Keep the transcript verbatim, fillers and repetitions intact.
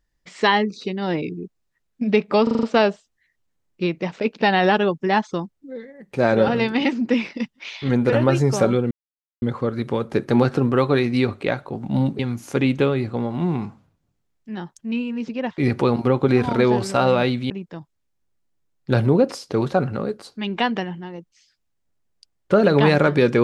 sal, lleno de, de cosas que te afectan a largo plazo, Claro, probablemente. Pero mientras es más rico. insalubre, mejor. Tipo, te, te muestra un brócoli, Dios, qué asco, mm, bien frito, y es como, mmm. No, ni, ni siquiera Y después un brócoli no rebozado saludable, ahí bien. frito. ¿Los nuggets? ¿Te gustan los nuggets? Me encantan los nuggets. Toda Me la comida encantan. rápida te